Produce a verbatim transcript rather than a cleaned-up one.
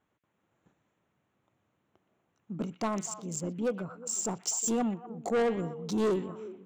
британские забегах совсем голых геев